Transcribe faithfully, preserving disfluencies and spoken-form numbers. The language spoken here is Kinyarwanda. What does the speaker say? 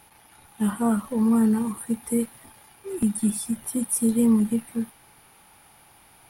ah! umwana ufite igishyitsi kiri mu gicucu